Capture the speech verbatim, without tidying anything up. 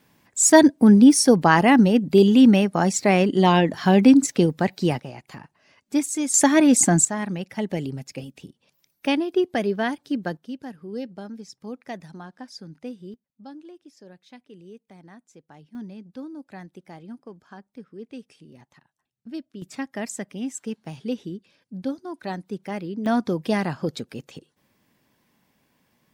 सन उन्नीस सौ बारह में दिल्ली में वाइसराय लॉर्ड हर्डिंज के ऊपर किया गया था, जिससे सारे संसार में खलबली मच गई थी। कैनेडी परिवार की बग्गी पर हुए बम विस्फोट का धमाका सुनते ही बंगले की सुरक्षा के लिए तैनात सिपाहियों ने दोनों क्रांतिकारियों को भागते हुए देख लिया था। वे पीछा कर सकें इसके पहले ही दोनों क्रांतिकारी नौ दो ग्यारह हो चुके थे।